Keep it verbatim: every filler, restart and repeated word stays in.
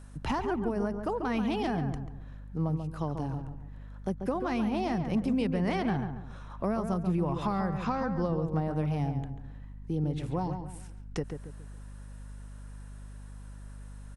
Paddler boy, let go my hand, the monkey called out. Let go my hand and give me a banana, or else I'll give you a hard, hard blow with my other hand. The image of wax.